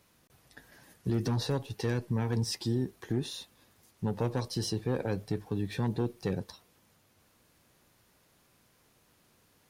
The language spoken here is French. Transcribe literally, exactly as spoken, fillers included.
Les danseurs du théâtre Mariinsky plus n'ont pas participé à des productions d'autres théâtres.